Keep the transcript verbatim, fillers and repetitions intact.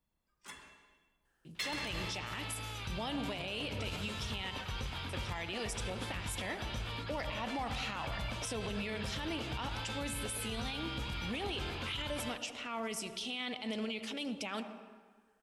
Jumping jacks, one way that you can, the cardio is to go faster or add more power. So when you're coming up towards the ceiling, really add as much power as you can. And then when you're coming down